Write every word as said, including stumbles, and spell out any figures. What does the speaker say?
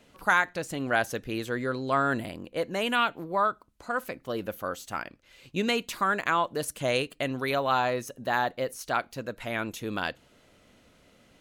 practicing recipes or you're learning, it may not work perfectly the first time. You may turn out this cake and realize that it stuck to the pan too much.